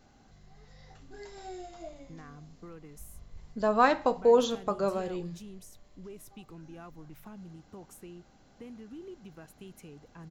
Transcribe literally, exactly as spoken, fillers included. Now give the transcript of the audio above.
Давай попозже поговорим.